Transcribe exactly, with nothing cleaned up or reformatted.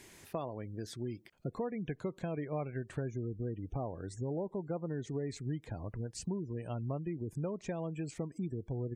following this week. According to Cook County Auditor Treasurer Brady Powers, the local governor's race recount went smoothly on Monday with no challenges from either political